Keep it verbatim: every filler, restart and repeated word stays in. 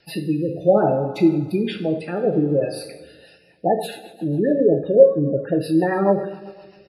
to be required to reduce mortality risk. That's really important because now